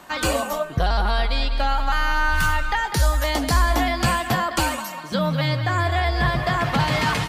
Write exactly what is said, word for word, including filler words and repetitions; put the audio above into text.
घड़ी का वाट जोवे तारे लाडा भाई जोवे तारे लाडा भाई